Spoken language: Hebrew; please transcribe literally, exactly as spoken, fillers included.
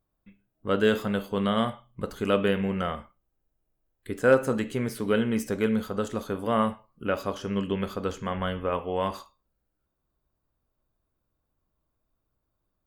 והדרך הנכונה בתחילה באמונה. כיצד הצדיקים מסוגלים להסתגל מחדש לחברה לאחר שהם נולדו מחדש מהמים והרוח?